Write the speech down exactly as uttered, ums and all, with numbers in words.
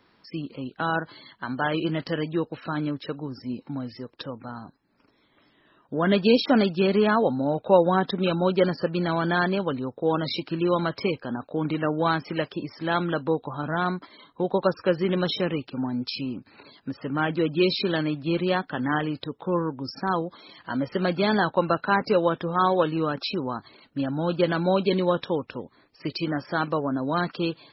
C A R ambayo inatarajiwa kufanya uchaguzi mwezi Oktoba. Wanajeshi wa Nigeria wameokoa watu mia moja na sabini na wanane waliokuwa wanashikiliwa mateka na kundi la uasi la Kiislamu la Boko Haram huko kaskazini mashariki mwa nchi. Msemaji wa jeshi la Nigeria, Kanali Tukur Gusau, amesema jana kwamba kati ya watu hao walioachiwa mia moja na moja ni watoto, sitini na saba wanawake